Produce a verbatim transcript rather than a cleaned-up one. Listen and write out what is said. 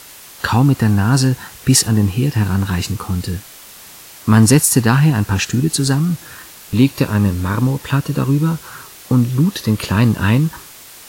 kaum mit der Nase bis an den Herd heranreichen konnte. Man setzte daher ein paar Stühle zusammen, legte eine Marmorplatte darüber und lud den Kleinen ein,